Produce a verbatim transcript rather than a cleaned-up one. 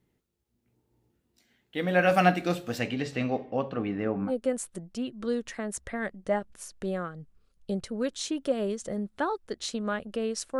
¿Qué me la hará, fanáticos? Pues aquí les tengo otro video más. Against the deep blue transparent depths beyond, into which she gazed and felt that she might gaze for